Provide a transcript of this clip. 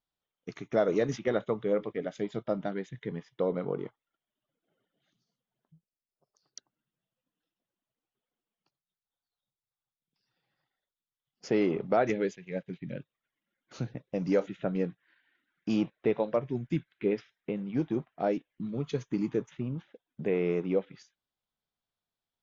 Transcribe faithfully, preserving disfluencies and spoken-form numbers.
Es que claro, ya ni siquiera las tengo que ver porque las he visto tantas veces que me sé todo de memoria. Sí, varias veces llegaste al final. En The Office también. Y te comparto un tip, que es en YouTube hay muchas deleted scenes de The Office.